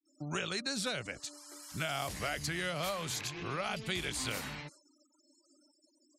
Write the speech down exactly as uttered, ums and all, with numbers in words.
really deserve it. Now, back to your host, Rod Peterson.